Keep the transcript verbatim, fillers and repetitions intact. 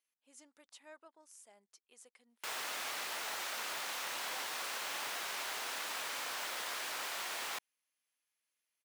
His imperturbable scent is a confusing...